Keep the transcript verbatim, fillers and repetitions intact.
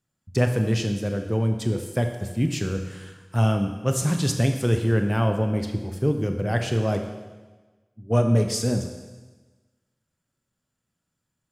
definitions that are going to affect the future, um, let's not just think for the here and now of what makes people feel good, but actually like what makes sense.